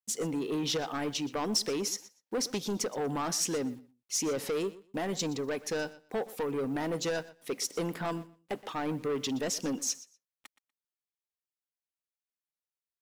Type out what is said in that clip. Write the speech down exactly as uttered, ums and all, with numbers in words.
in the Asia I G bond space, we're speaking to Omar Slim, C F A, Managing Director, Portfolio Manager, Fixed Income at Pine Bridge Investments.